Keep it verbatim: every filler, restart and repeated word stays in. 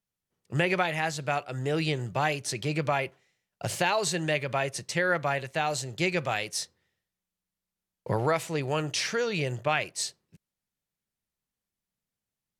A megabyte has about a million bytes. A gigabyte, a thousand megabytes. A terabyte, a thousand gigabytes, or roughly one trillion bytes.